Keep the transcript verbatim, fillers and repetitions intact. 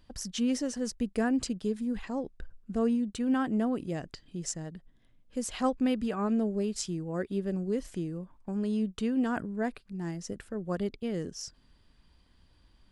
Perhaps Jesus has begun to give you help, though you do not know it yet, he said. His help may be on the way to you or even with you, only you do not recognize it for what it is.